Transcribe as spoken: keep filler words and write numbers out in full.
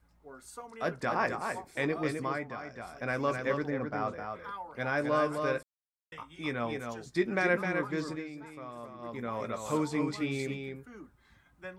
a dive, and it was my dive, and I loved everything about it, and I loved that. You know, didn't matter if we were visiting from you know an opposing team.